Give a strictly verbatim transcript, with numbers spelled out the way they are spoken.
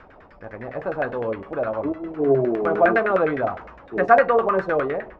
Esta sale todo hoy, fuera de agua. Uh, con el cuarenta menos de vida. Sí. Te sale todo con ese hoy, ¿eh?